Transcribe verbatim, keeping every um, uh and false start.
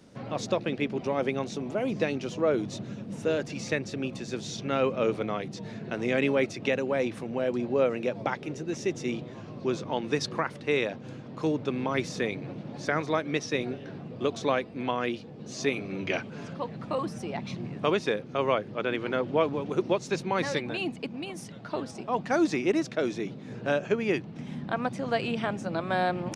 are stopping people driving on some very dangerous roads. thirty centimetres of snow overnight, and the only way to get away from where we were and get back into the city was on this craft here called the Meising. Sounds like missing, looks like my sing. It's called cozy, actually. Oh, is it? Oh, right. I don't even know. What, what, what's this Meising no, it then? Means, it means cozy. Oh, cozy. It is cozy. Uh, who are you? I'm Matilda E. Hansen. I'm um,